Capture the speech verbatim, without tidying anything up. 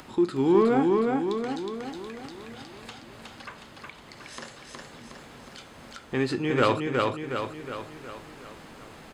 Goed hoor. Goed hoor. En is het nu wel? Nu wel. Nu wel. Nu wel.